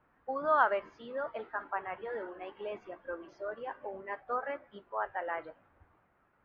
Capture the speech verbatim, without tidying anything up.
Pudo haber sido el campanario de una iglesia provisoria o una torre tipo atalaya.